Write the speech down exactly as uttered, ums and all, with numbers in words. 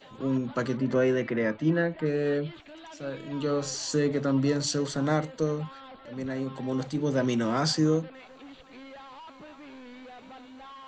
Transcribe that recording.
un paquetito ahí de creatina que o sea, yo sé que también se usan harto. También hay como unos tipos de aminoácidos